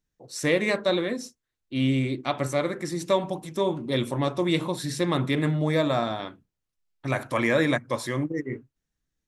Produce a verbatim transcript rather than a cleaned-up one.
seria tal vez, y a pesar de que sí está un poquito, el formato viejo sí se mantiene muy a la, a la actualidad y la actuación de...